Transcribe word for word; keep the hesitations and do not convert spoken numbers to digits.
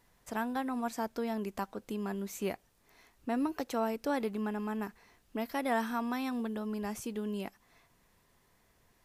serangga nomor satu yang ditakuti manusia. Memang kecoa itu ada di mana-mana. Mereka adalah hama yang mendominasi dunia.